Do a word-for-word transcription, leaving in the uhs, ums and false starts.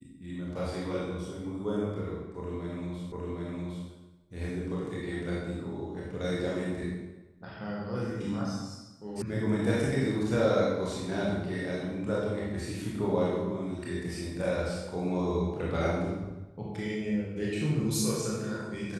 y me pasa igual, no soy muy bueno, pero por lo menos, por lo menos es el deporte que practico esporádicamente. Ajá, ¿y qué más? O Me comentaste que te gusta cocinar, que algún plato en específico o algo con el que te sientas cómodo preparando. okey, mira, de hecho, me gusta bastante la comida